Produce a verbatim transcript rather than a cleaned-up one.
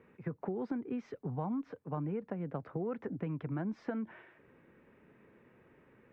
gekozen is, want wanneer dat je dat hoort, denken mensen...